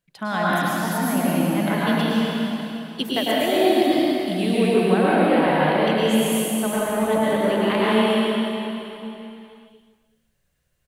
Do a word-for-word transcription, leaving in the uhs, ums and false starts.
times is fascinating, and I think if that's something you would worry about, it is so important that we